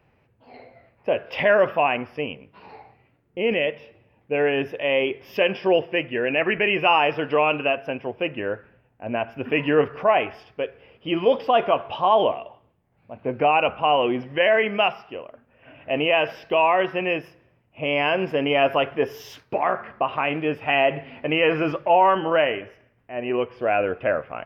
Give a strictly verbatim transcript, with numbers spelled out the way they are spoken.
It's a terrifying scene. In it, there is a central figure, and everybody's eyes are drawn to that central figure, and that's the figure of Christ. But he looks like Apollo, like the god Apollo. He's very muscular, and he has scars in his hands, and he has like this spark behind his head, and he has his arm raised, and he looks rather terrifying.